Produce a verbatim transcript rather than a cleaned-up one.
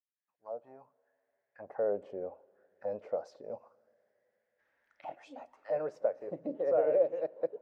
love you, encourage you, and trust you. And respect you. And respect you. Sorry.